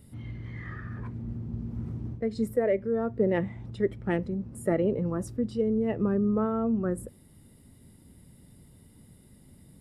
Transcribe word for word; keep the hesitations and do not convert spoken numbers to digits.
Like she said, I grew up in a church planting setting in West Virginia. My mom was